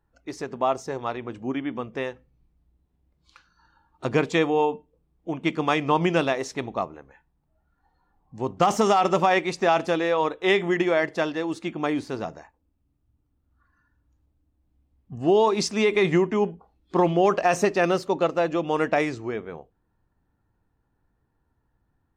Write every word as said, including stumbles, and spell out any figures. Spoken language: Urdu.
اس اعتبار سے ہماری مجبوری بھی بنتے ہیں، اگرچہ وہ ان کی کمائی نامینل ہے اس کے مقابلے میں. وہ دس ہزار دفعہ ایک اشتہار چلے اور ایک ویڈیو ایڈ چل جائے، اس کی کمائی اس سے زیادہ ہے. وہ اس لیے کہ یوٹیوب پروموٹ ایسے چینلز کو کرتا ہے جو مونیٹائز ہوئے ہوئے ہوں.